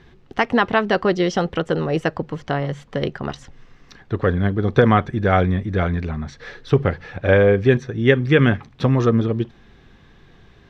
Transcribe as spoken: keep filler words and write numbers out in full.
tak naprawdę około dziewięćdziesiąt procent moich zakupów to jest e-commerce. Dokładnie, no jakby no temat idealnie, idealnie dla nas. Super, e, więc je, wiemy, co możemy zrobić.